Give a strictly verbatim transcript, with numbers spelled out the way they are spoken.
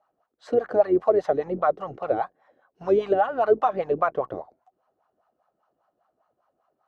सोरखारि फरायसालिनि बाथरुमफोरा मैला आरो बाहायनो बाथावथाव।